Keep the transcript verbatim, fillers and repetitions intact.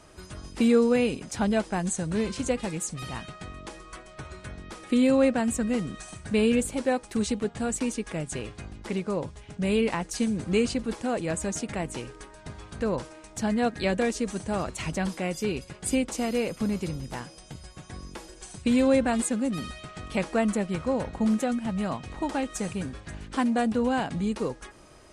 브이오에이 저녁 방송을 시작하겠습니다. 브이오에이 방송은 매일 새벽 두 시부터 세 시까지, 그리고 매일 아침 네 시부터 여섯 시까지, 또 저녁 여덟 시부터 자정까지 세 차례 보내드립니다. 브이오에이 방송은 객관적이고 공정하며 포괄적인 한반도와 미국,